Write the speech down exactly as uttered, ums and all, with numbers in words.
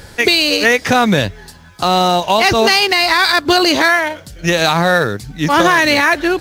Big. They coming. Uh, also, that's Nene. I, I bully her. Yeah, I heard. You well, honey, me. I do